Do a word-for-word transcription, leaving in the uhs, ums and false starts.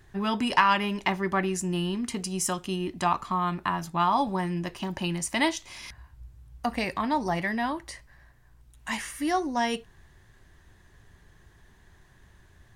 I will be adding everybody's name to d silky dot com as well when the campaign is finished. Okay, on a lighter note, I feel like